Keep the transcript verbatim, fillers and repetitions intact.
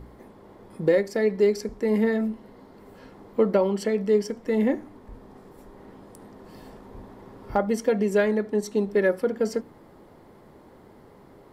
Back side देख सकते हैं और डाउन साइड देख सकते हैं। आप इसका डिज़ाइन अपनी स्क्रीन पे रेफ़र कर सकते हैं।